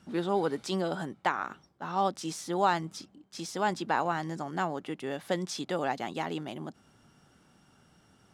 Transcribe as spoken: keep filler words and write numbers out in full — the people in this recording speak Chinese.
比如说我的金额很大，然后几十万、几几十万、几百万那种，那我就觉得分期对我来讲压力没那么大。